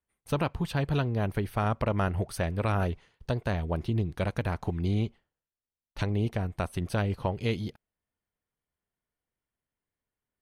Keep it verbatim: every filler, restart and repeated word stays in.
สำหรับผู้ใช้พลังงานไฟฟ้าประมาณ หกแสน รายตั้งแต่วันที่หนึ่งกรกฎาคมนี้ทั้งนี้การตัดสินใจของ เอ อี